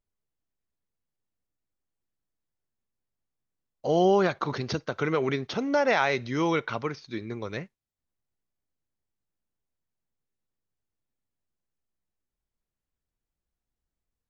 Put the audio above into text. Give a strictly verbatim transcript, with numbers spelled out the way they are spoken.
어, 야, 그거 괜찮다. 그러면 우리는 첫날에 아예 뉴욕을 가버릴 수도 있는 거네?